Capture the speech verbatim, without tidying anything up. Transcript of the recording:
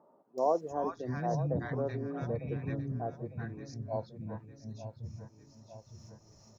George Harrison had temporarily left the group at the release of Message.